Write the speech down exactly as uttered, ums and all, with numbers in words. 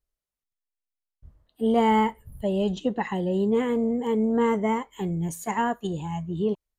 لا، فيجب علينا أن, أن ماذا؟ أن نسعى في هذه